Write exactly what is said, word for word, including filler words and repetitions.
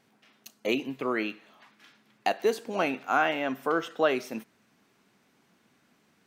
eight and three. At this point, I am first place in